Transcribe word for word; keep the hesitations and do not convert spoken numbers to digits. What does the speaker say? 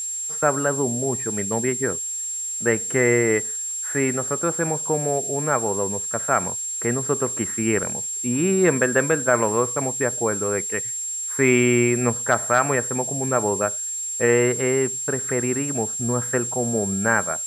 hablado mucho, mi novia y yo, de que si nosotros hacemos como una boda o nos casamos, que nosotros quisiéramos. Y en verdad, en verdad, los dos estamos de acuerdo de que si nos casamos y hacemos como una boda, eh, eh, preferiríamos no hacer como nada.